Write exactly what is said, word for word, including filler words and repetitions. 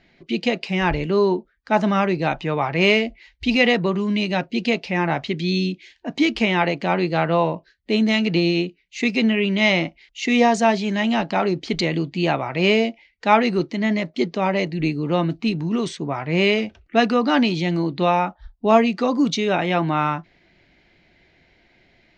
ပြစ်ခတ်ခံရတယ်လို့ကာသမားတွေကပြောပါတယ်ပြီးခဲ့တဲ့ဗုဒ္ဓဟူးနေ့ကပြစ်ခတ်ခံရတာဖြစ်ပြီးအပြစ်ခံရတဲ့ကားတွေကတော့တိန်တန်းကလေးရွှေကနရီနဲ့ရွှေရာဇာရင်လိုင်းကကားတွေဖြစ်တယ်လို့သိရပါတယ်ကားတွေကိုတင်းနဲ့ပစ်သွားတဲ့သူတွေကိုတော့မသိဘူးလို့ဆိုပါတယ်လွိုက်ကော်ကနေရန်ကုန်သွားဝါရီကောကူကျေးရွာအရောက်မှာ